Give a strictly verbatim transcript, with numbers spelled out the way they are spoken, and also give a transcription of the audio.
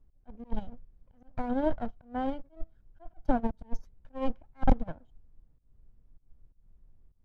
again, to the honor of American herpetologist Craig Adler.